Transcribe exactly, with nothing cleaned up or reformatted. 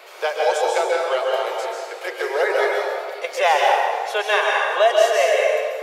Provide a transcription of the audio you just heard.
That also got the ground lines depicted right on it. Exactly. So now, let's say